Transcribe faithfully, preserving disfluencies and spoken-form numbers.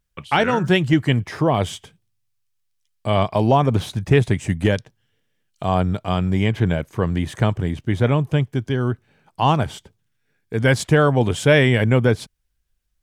I don't think you can trust uh, a lot of the statistics you get on on the internet from these companies because I don't think that they're honest. That's terrible to say. I know that's